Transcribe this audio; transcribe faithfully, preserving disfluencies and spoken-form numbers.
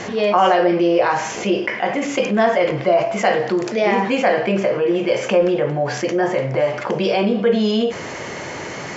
Yes. Or like when they are sick. I think sickness and death, these are the two yeah. these, these are the things that really that scare me the most. Sickness and death. Could be anybody.